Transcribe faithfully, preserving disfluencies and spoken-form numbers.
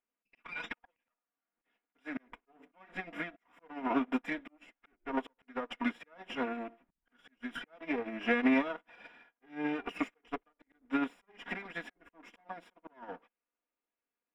Presidente, houve dois indivíduos que foram detidos pelas autoridades policiais, a Judiciária e a G N R, suspeitos da prática de seis crimes de incêndio florestal em Sabral.